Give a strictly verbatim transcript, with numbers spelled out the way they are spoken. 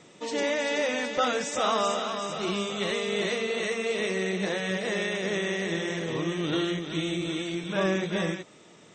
बसा दिए हैं उनकी महक